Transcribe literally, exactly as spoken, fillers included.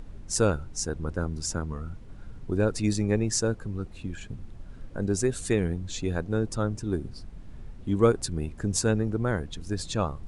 "Sir," said Madame de Saint-Méran, without using any circumlocution, and as if fearing she had no time to lose, "you wrote to me concerning the marriage of this child."